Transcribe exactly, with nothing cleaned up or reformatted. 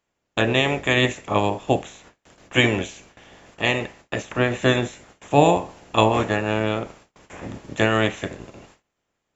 A name carries our hopes, dreams, and aspirations for our gener- generation.